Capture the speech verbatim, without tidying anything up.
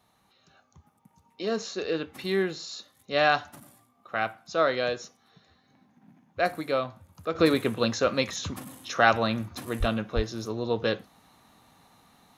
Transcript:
Yes, it appears... Yeah. Crap. Sorry, guys. Back we go. Luckily we can blink, so it makes traveling to redundant places a little bit